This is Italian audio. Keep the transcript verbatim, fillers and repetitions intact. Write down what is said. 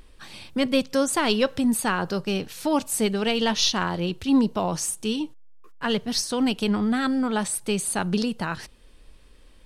Mi ha detto: sai, io ho pensato che forse dovrei lasciare i primi posti alle persone che non hanno la stessa abilità.